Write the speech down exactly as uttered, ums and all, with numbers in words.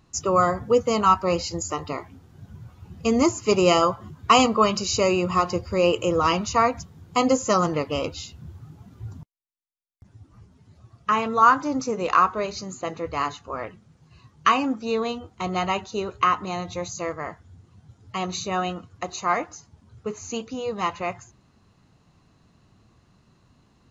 store within Operations Center. In this video, I am going to show you how to create a line chart and a cylinder gauge. I am logged into the Operations Center dashboard. I am viewing a NetIQ App Manager server. I am showing a chart with C P U metrics